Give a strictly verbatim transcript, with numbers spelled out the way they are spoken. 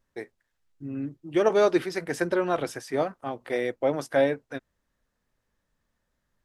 Sí. Mm, Yo lo veo difícil que se entre en una recesión, aunque podemos caer en